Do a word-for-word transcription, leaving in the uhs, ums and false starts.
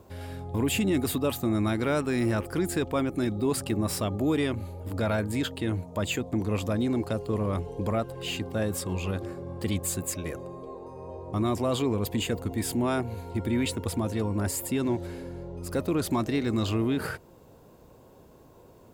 Вручение государственной награды и открытие памятной доски на соборе в городишке, почетным гражданином которого брат считается уже тридцать лет. Она отложила распечатку письма и привычно посмотрела на стену, с которой смотрели на живых